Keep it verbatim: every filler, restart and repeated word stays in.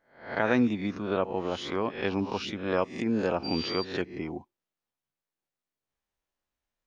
Cada individu de la població és un possible òptim de la funció objectiu.